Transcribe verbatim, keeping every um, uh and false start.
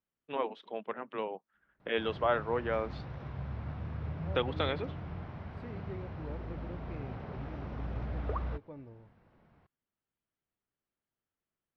nuevos, como por ejemplo, eh, los Battle Royals. ¿Te Ah, gustan también. esos? Sí, llegué a jugar. Yo creo que por ahí en el último fue cuando